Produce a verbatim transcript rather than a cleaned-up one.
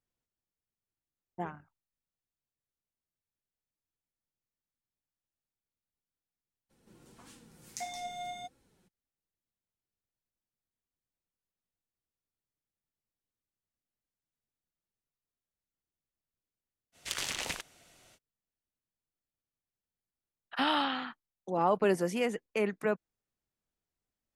Ya. ¡Ah! Wow, pero eso sí es el